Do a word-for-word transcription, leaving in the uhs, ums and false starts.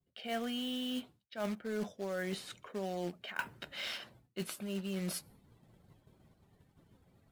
Kelly Jumper Horse Scroll Cap. It's navy and